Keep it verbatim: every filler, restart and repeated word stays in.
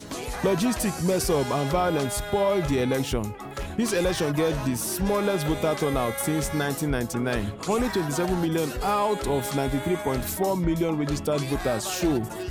Logistic mess up and violence spoiled the election. This election get the smallest voter turnout since nineteen ninety-nine. Only twenty-seven million out of ninety-three point four million registered voters show